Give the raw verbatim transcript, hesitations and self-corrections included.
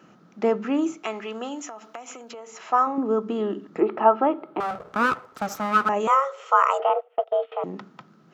Debris and remains of passengers found will be recovered and brought to Surabaya for identification.